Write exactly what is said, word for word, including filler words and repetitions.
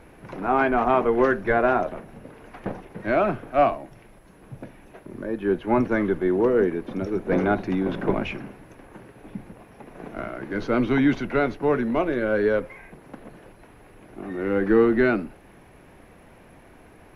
Now I know how the word got out. Yeah? How? Major, it's one thing to be worried. It's another thing not to use caution. Uh, I guess I'm so used to transporting money, I, uh... Oh, there I go again.